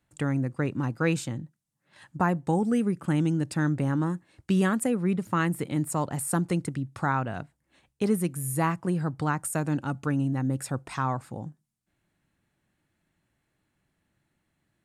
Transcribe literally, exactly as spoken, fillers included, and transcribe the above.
during the Great Migration. By boldly reclaiming the term Bama, Beyoncé redefines the insult as something to be proud of. It is exactly her Black Southern upbringing that makes her powerful.